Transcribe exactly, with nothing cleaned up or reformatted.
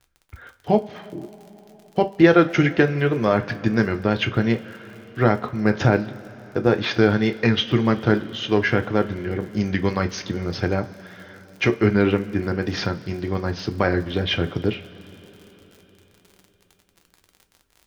Pop, pop bir ara çocukken dinliyordum da artık dinlemiyorum. Daha çok hani rock, metal ya da işte hani enstrümantal slow şarkılar dinliyorum. Indigo Nights gibi mesela. Çok öneririm dinlemediysen Indigo Nights'ı baya güzel şarkıdır.